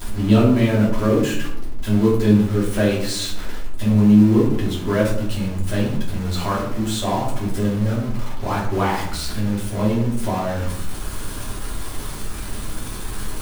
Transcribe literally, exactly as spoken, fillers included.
The young man approached and looked into her face, and when he looked, his breath became faint, and his heart grew soft within him, like wax in a flame of fire.